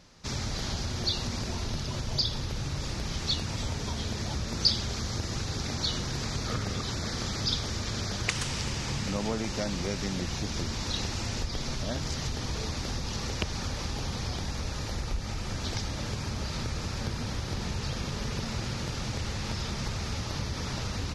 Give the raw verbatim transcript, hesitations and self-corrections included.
Nobody can get in this city. Eh?